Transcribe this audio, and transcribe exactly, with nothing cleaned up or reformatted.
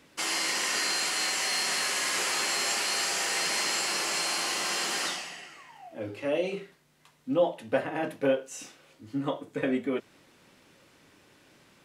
Okay, not bad, but not very good.